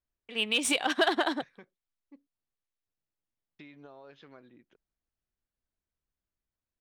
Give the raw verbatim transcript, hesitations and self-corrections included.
El inicio. Sí, no, ese maldito.